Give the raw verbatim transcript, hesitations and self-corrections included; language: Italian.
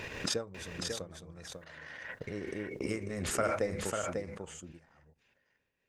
diciamo mi sono messo a lavorare e, e- e nel frattempo, frattempo studiavo.